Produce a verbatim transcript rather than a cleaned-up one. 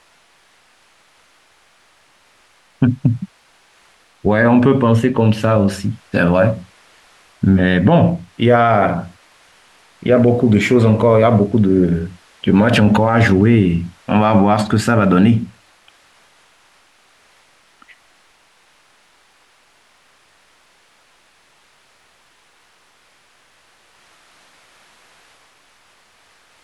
Ouais, on peut penser comme ça aussi, c'est vrai. Mais bon, il y a, il y a beaucoup de choses encore, il y a beaucoup de, de matchs encore à jouer. On va voir ce que ça va donner.